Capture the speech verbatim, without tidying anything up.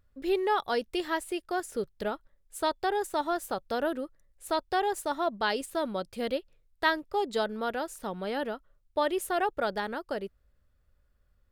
ଭିନ୍ନ ଐତିହାସିକ ସୂତ୍ର ସତରଶହ ସତର ରୁ ସତରଶହ ବାଇଶ ମଧ୍ୟରେ ତାଙ୍କ ଜନ୍ମର ସମୟର ପରିସର ପ୍ରଦାନ କରି